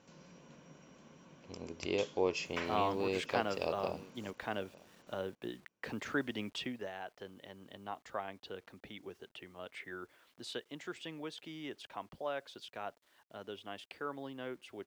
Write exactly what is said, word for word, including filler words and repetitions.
Где очень um, we're милые just kind of, котята. um, you know, kind of uh, b- contributing to that and, and, and not trying to compete with it too much here. This is an interesting whiskey. It's complex. It's got uh, those nice caramelly notes, which